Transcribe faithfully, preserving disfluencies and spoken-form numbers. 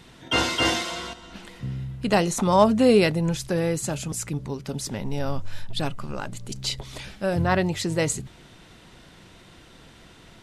I dalje smo ovde, jedino što je sa šumskim pultom smenio Žarko Vladetić. Narednih šezdeset